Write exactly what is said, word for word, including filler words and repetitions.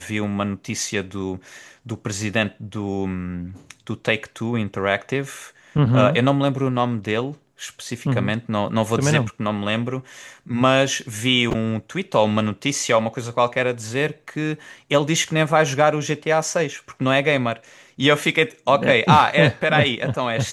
vi uma notícia do, do presidente do, do Take-Two Interactive. Uhum. Uh, eu não me lembro o nome dele especificamente, uhum. não, não vou Também dizer não. porque não me lembro, mas vi um tweet ou uma notícia ou uma coisa qualquer a dizer que ele diz que nem vai jogar o G T A seis, porque não é gamer. E eu fiquei, ok, ah, espera é, aí, então és